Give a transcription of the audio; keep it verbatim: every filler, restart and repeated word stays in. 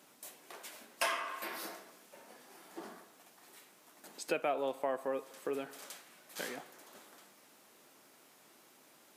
Step out a little far for, further. There you go.